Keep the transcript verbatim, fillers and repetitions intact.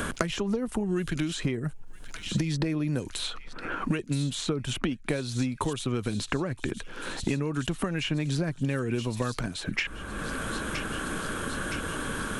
I shall therefore reproduce here these daily notes, written, so to speak, as the course of events directed, in order to furnish an exact narrative of our passage.